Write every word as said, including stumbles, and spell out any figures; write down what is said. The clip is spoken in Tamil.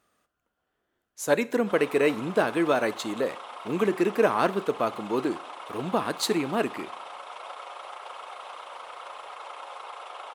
சரித்திரம் படைக்கிற இந்த அகழ்வாராய்ச்சியில உங்களுக்கு இருக்கிற ஆர்வத்தை பார்க்கும்போது ரொம்ப ஆச்சரியமா இருக்கு.